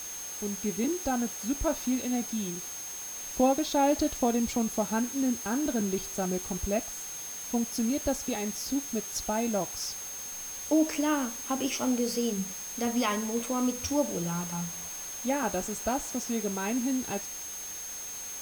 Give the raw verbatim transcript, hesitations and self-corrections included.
und gewinnt damit super viel Energie. Vorgeschaltet vor dem schon vorhandenen anderen Lichtsammelkomplex funktioniert das wie ein Zug mit zwei Loks. Oh klar, habe ich schon gesehen. Da wie ein Motor mit Turbolader. Ja, das ist das, was wir gemeinhin als